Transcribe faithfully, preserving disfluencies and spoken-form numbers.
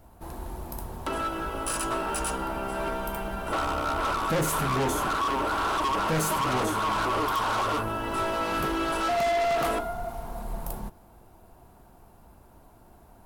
Test głosu. Test głosu.